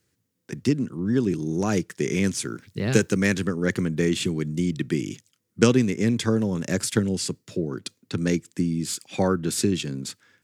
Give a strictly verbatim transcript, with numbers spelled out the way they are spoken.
they didn't really like the answer yeah. that the management recommendation would need to be. Building the internal and external support to make these hard decisions